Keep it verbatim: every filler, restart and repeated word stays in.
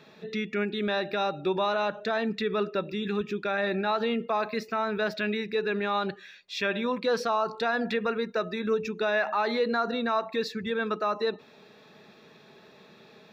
T twenty match का दोबारा time table तब्दील हो चुका है। नाज़रीन, पाकिस्तान वेस्ट इंडीज़ के दरमियान शेड्यूल के साथ टाइम टेबल भी तब्दील हो चुका है। आइए नाज़रीन आपके इस वीडियो में बताते हैं